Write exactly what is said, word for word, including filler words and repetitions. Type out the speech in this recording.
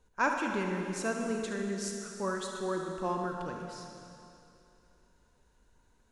After dinner, he suddenly turned his course toward the Palmer place.